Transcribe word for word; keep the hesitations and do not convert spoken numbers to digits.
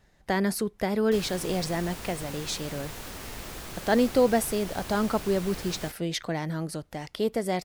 Tánaszuttáról és az érzelmek kezeléséről. A tanítóbeszéd a Tankapuja Buddhista Főiskolán hangzott el kétezer